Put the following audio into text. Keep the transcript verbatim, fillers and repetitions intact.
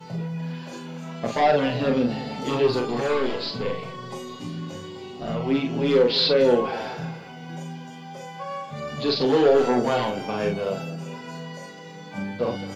Our Father in heaven, it is a glorious day. Uh, we, we are so just a little overwhelmed by the, the